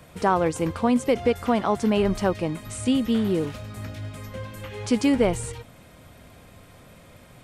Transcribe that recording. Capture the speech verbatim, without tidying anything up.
dollars in Coinsbit Bitcoin Ultimatum Token, C B U. To do this,